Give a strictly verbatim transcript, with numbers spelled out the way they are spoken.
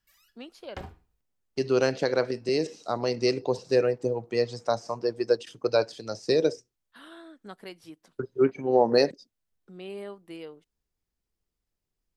Mentira. E durante a gravidez, a mãe dele considerou interromper a gestação devido a dificuldades financeiras? Não acredito. No último momento. Meu Deus.